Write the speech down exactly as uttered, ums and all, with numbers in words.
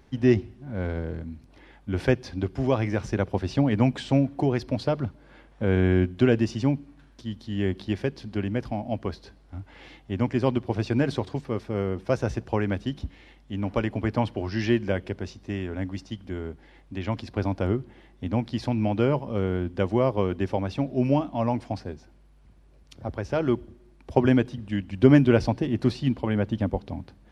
idée euh, le fait de pouvoir exercer la profession et donc sont co-responsables euh, de la décision qui, qui, qui est faite de les mettre en, en poste. Et donc les ordres de professionnels se retrouvent face à cette problématique. Ils n'ont pas les compétences pour juger de la capacité linguistique de, des gens qui se présentent à eux. Et donc ils sont demandeurs euh, d'avoir euh, des formations au moins en langue française. Après ça, le problématique du, du domaine de la santé est aussi une problématique importante.